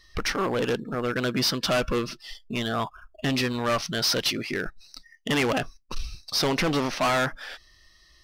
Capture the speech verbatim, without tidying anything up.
petrolated, or they're going to be some type of, you know, engine roughness that you hear. Anyway, so in terms of a fire,